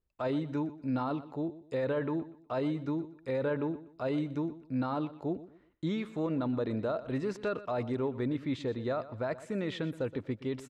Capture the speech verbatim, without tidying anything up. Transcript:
ಐದು ನಾಲ್ಕು ಎರಡು ಐದು ಎರಡು ಐದು ನಾಲ್ಕು ಈ ಫೋನ್ ನಂಬರಿಂದ ರಿಜಿಸ್ಟರ್ ಆಗಿರೋ ಬೆನಿಫಿಷರಿಯ ವ್ಯಾಕ್ಸಿನೇಷನ್ ಸರ್ಟಿಫಿಕೇಟ್ಸ್